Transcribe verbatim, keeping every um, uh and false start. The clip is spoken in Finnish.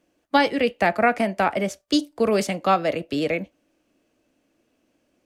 Vai yrittääkö rakentaa edes pikkuruisen kaveripiirin?